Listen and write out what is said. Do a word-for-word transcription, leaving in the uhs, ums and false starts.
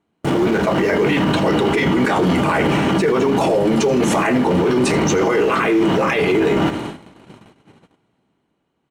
特別係嗰啲台獨基本教義派，即係嗰種抗中反共嗰種情緒可以拉拉起嚟。